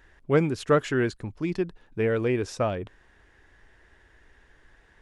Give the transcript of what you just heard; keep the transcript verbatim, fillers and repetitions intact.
When the structure is completed, they are laid aside.